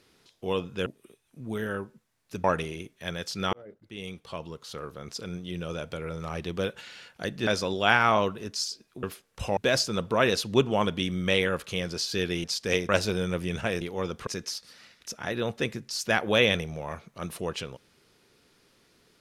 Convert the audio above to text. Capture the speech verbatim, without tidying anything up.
or they're we're the party, and it's not right. being public servants, and you know that better than I do. But I, as allowed, it's we're best and the brightest would want to be mayor of Kansas City, state president of the United States, or the it's, it's. I don't think it's that way anymore, unfortunately.